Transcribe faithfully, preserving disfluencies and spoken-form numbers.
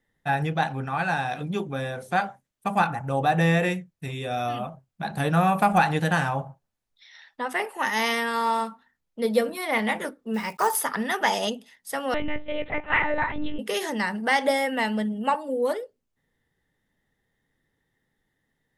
À, như bạn vừa nói là ứng dụng về phác phác họa bản đồ ba đê đi thì Ừ. ờ, bạn thấy nó phác họa như thế nào? Nó phát họa ờ, là giống như là nó được mạ có sẵn đó bạn, xong rồi nó sẽ phát họa lại những cái hình ảnh ba đê mà mình mong muốn.